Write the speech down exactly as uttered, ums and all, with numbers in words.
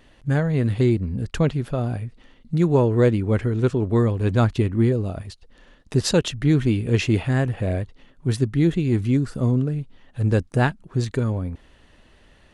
Marian Hayden, at twenty-five, knew already what her little world had not yet realized, that such beauty as she had had was the beauty of youth only, and that that was going.